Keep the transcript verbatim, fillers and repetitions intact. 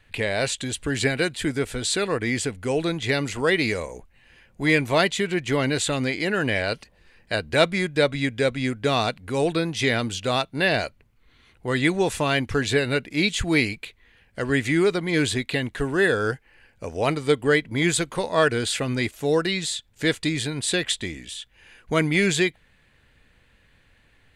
Cast is presented through the facilities of Golden Gems Radio. We invite you to join us on the internet at w w w dot golden gems dot net, where you will find presented each week a review of the music and career of one of the great musical artists from the forties, fifties, and sixties, when music